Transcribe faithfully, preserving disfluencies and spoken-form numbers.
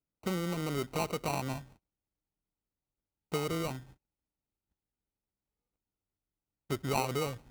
พรุ่งนี้มันมันหยุดราชการนะรู้หรือยังติดยาวด้วย